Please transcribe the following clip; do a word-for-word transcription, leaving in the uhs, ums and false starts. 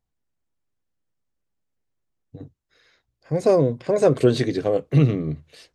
음. 항상 항상 그런 식이지. 가면